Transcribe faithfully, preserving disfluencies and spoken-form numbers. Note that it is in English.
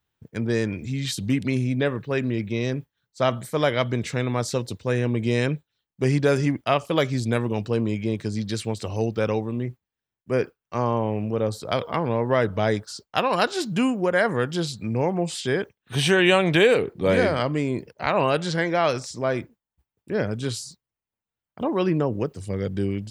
and then he used to beat me. He never played me again. So I feel like I've been training myself to play him again. But he does. He I feel like he's never gonna play me again because he just wants to hold that over me. But um, what else? I, I don't know. I ride bikes. I don't. I just do whatever. Just normal shit. Because you're a young dude. Like, yeah. I mean, I don't know. I just hang out. It's like, yeah. I just. I don't really know what the fuck I do.